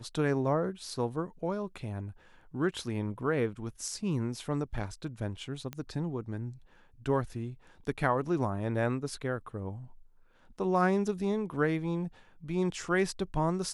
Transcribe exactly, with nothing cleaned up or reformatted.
stood a large silver oil can, richly engraved with scenes from the past adventures of the Tin Woodman, Dorothy, the Cowardly Lion, and the Scarecrow, the lines of the engraving being traced upon the